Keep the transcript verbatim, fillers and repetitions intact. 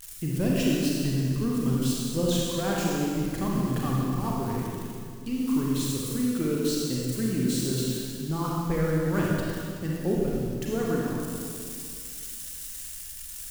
Inventions and improvements thus gradually becoming common property increase the free goods and free uses not bearing rent and open to everyone.